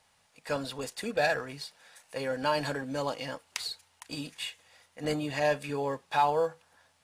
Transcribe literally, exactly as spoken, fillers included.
It comes with two batteries. They are nine hundred milliamps each. And then you have your power